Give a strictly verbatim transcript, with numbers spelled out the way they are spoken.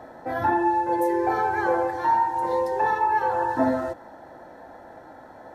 Tomorrow comes, tomorrow comes.